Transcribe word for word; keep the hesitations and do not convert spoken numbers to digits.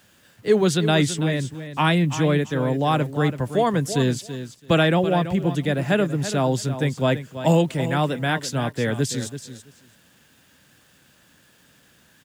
It was a, it nice, was a nice win. win. I enjoyed I it. There were a lot of great performances, performances, but I don't but want I don't people want to get ahead of themselves and think like, oh, okay, oh, okay now that Mac's not there, this is...